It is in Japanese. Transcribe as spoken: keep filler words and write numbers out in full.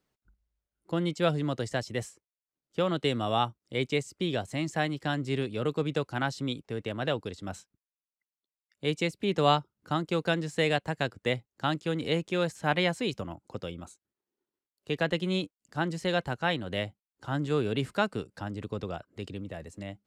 こんにちは、藤本久志です。今日のテーマは エイチエスピー が繊細に感じる喜びと悲しみというテーマでお送りします。 エイチエスピー とは環境感受性が高くて環境に影響されやすい人のことを言います。結果的に感受性が高いので感情をより深く感じることができるみたいですね。